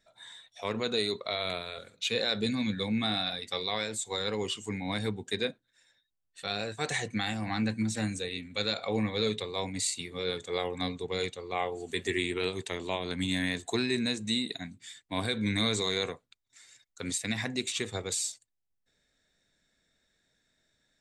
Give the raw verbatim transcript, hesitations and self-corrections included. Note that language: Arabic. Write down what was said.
الحوار بدأ يبقى شائع بينهم، اللي هم يطلعوا عيال صغيرة ويشوفوا المواهب وكده. ففتحت معاهم. عندك مثلا زي بدأ أول ما بدأوا يطلعوا ميسي، بدأوا يطلعوا رونالدو، بدأوا يطلعوا بدري، بدأوا يطلعوا لامين يامال، كل الناس دي يعني مواهب من وهي صغيرة، كان مستني حد يكشفها بس.